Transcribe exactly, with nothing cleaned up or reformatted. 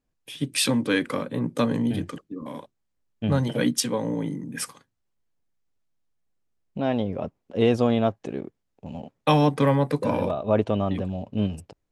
フィクションというかエンタメ見るうん。ときはうん。何が一番多いんですかね。何が映像になってるものああ、ドラマとか。であれば、割と何でも、うん。